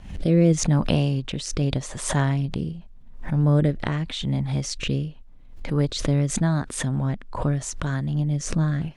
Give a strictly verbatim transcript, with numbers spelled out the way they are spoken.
There is no age or state of society or mode of action in history to which there is not somewhat corresponding in his life.